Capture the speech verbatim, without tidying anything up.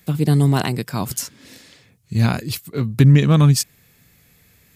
doch wieder normal eingekauft? Ja, ich bin mir immer noch nicht